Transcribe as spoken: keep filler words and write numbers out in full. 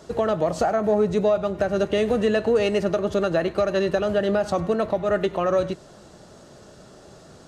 कौन वर्षा आरंभ हो सहित केउं जिला को एने सतर्क सूचना जारी कर चलूँ जाना संपूर्ण खबर कौन रही।